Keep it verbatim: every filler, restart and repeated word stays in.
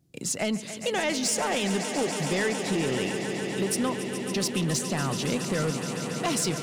And, you know, as you say in the book very clearly, let's not just be nostalgic. There are massive